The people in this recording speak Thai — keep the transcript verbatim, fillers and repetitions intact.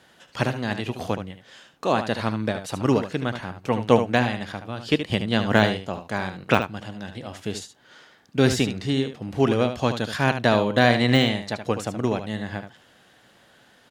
พนักงานทุกคนเนี่ยก็อาจจะทำแบบสำรวจขึ้นมาถามตรงๆได้นะครับว่าคิดเห็นอย่างไรต่อการกลับมาทำงานที่ออฟฟิศโดยสิ่งที่ผมพูดเลยว่าพอจะคาดเดาได้แน่ๆจากผลสำรวจเนี่ยนะครับ